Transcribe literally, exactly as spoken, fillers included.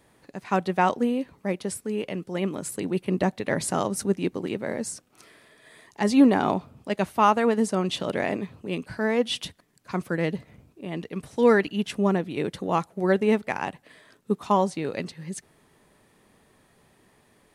of how devoutly, righteously, and blamelessly we conducted ourselves with you believers. As you know, like a father with his own children, we encouraged, comforted, and implored each one of you to walk worthy of God, who calls you into his